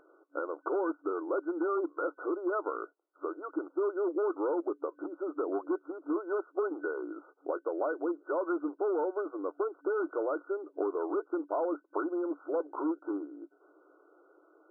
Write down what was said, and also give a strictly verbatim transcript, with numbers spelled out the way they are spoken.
And of course, their legendary best hoodie ever. So you can fill your wardrobe with the pieces that will get you through your spring days, like the lightweight joggers and pullovers in the French Terry collection, or the rich and polished premium Slub Crew tee.